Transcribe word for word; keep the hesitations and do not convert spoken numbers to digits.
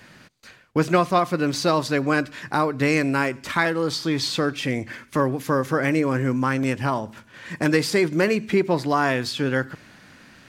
With no thought for themselves, they went out day and night, tirelessly searching for, for, for anyone who might need help. And they saved many people's lives through their